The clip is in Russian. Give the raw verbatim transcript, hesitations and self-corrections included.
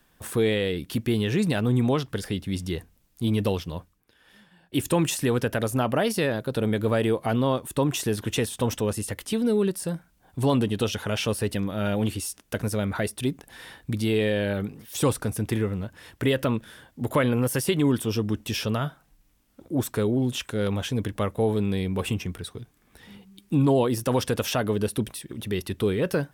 в кипении жизни, оно не может происходить везде и не должно. И в том числе вот это разнообразие, о котором я говорю, оно в том числе заключается в том, что у вас есть активные улицы. В Лондоне тоже хорошо с этим. У них есть так называемый High Street, где все сконцентрировано. При этом буквально на соседней улице уже будет тишина, узкая улочка, машины припаркованы, вообще ничего не происходит. Но из-за того, что это в шаговой доступности, у тебя есть и то, и это,